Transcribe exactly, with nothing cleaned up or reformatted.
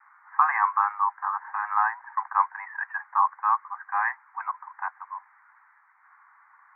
Fully unbundled telephone lines from companies such as TalkTalk or Sky were not compatible.